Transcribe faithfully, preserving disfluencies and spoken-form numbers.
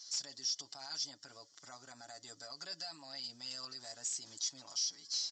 središtu pažnje prvog programa Radio Beograda. Moje ime je Olivera Simić-Milošević.